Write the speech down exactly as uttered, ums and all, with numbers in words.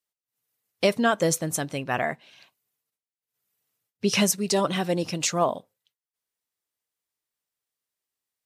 If not this, then something better. Because we don't have any control.